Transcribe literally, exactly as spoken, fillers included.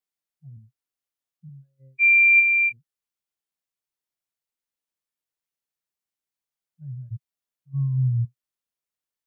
అవును. హ్మ్.はいはい。ああ。